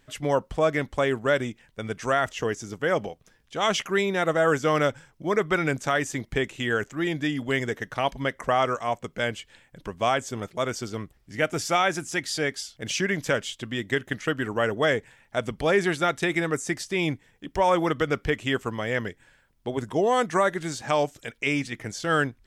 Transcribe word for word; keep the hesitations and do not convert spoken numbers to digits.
much more plug-and-play ready than the draft choices available. Josh Green out of Arizona would have been an enticing pick here, a three and D wing that could complement Crowder off the bench and provide some athleticism. He's got the size at six six and shooting touch to be a good contributor right away. Had the Blazers not taken him at sixteen, he probably would have been the pick here for Miami. But with Goran Dragic's health and age a concern,